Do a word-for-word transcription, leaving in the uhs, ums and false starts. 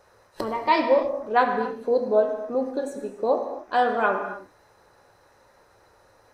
Maracaibo Rugby Football Club clasificó al round.